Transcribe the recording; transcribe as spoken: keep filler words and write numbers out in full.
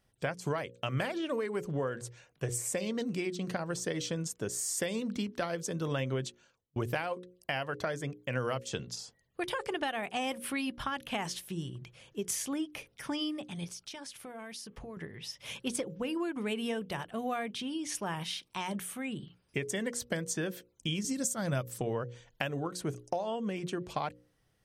That's right. Imagine a way with words, the same engaging conversations, the same deep dives into language without advertising interruptions. We're talking about our ad-free podcast feed. It's sleek, clean, and it's just for our supporters. It's at waywardradio.org slash ad-free. It's inexpensive, easy to sign up for, and works with all major podcasts.